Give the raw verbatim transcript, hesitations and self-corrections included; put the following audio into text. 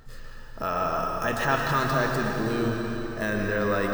Uh, I'd have contacted Blue, and they're like,